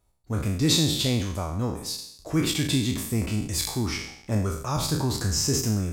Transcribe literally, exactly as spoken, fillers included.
When conditions change without notice, quick strategic thinking is crucial, and with obstacles consistently